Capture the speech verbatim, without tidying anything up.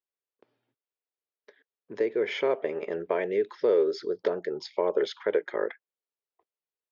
They go shopping and buy new clothes with Duncan's father's credit card.